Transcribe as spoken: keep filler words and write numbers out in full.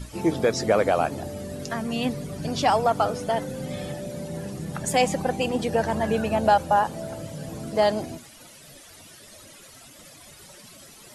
akhir dari segala-galanya. Amin. Insya Allah Pak Ustadz. Saya seperti ini juga karena bimbingan Bapak. Dan